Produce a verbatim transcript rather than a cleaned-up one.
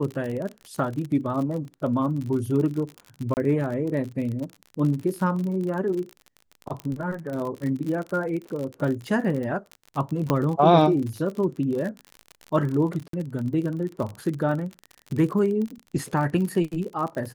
होता है यार, शादी विवाह में तमाम बुजुर्ग बड़े आए रहते हैं, उनके सामने यार अपना अ, इंडिया का एक कल्चर है यार, अपने बड़ों को लेके हाँ इज्जत होती है। और लोग इतने गंदे गंदे टॉक्सिक गाने, देखो ये स्टार्टिंग से ही आप ऐसा